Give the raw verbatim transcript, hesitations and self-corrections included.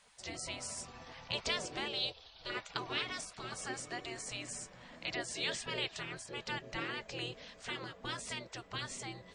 disease. It is believed that a virus causes the disease. It is usually transmitted directly from a person to person